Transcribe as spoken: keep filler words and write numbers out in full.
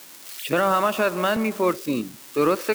چرا همش از من میپرسین؟ درسته